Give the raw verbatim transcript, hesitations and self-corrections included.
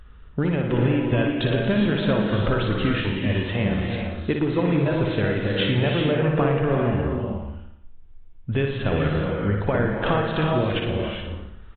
Rina believed that to defend herself from persecution at his hands, it was only necessary that she never let him find her alone. This, however, required constant watchfulness.